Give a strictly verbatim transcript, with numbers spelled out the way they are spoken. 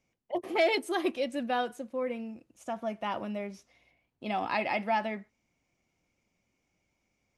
It's like it's about supporting stuff like that when there's, you know, I'd I'd rather